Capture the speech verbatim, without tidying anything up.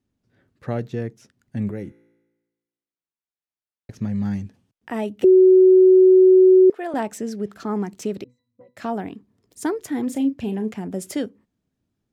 projects, and grades. Relax my mind. I relaxes with calm activities like coloring. Sometimes I paint on canvas too.